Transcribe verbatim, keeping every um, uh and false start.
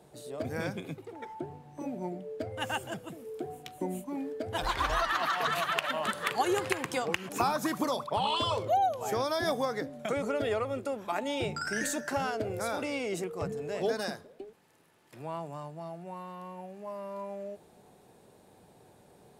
아시죠? 네. 홍홍. 홍홍. 어이없게 웃겨. 사십 퍼센트. 시원하게 호하게. 그, 그러면 여러분 또 많이 그 익숙한 네. 소리이실 것 같은데. 오? 네네. 와와와와와.